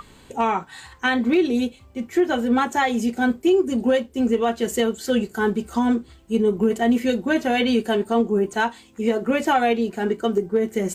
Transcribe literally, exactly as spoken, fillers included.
are. And really, the truth of the matter is, you can think the great things about yourself so you can become, you know, great. And if you're great already, you can become greater. If you're greater already, you can become the greatest.